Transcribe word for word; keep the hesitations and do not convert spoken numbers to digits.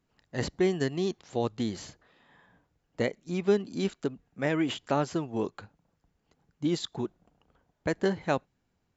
explain the need for this, that even if the marriage doesn't work, this could better help